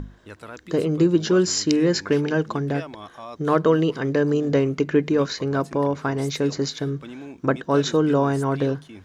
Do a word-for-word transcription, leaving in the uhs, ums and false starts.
The individual's serious criminal conduct not only undermine the integrity of Singapore financial system but also law and order.